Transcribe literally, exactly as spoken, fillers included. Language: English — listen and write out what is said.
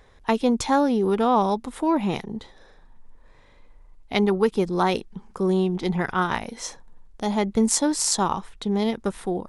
I can tell you it all beforehand." And a wicked light gleamed in her eyes that had been so soft a minute before.